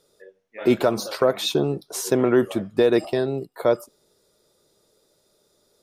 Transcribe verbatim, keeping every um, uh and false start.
A construction similar to Dedekind cut